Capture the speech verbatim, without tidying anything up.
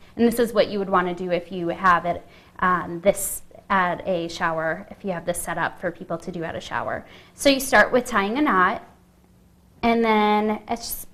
And this is what you would want to do if you have it um, this at a shower, if you have this set up for people to do at a shower. So you start with tying a knot, and then it's